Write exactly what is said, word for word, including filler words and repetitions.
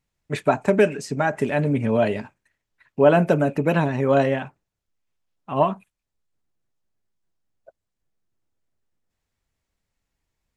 مش بعتبر سماعة الأنمي هواية، ولا أنت معتبرها هواية؟ أه.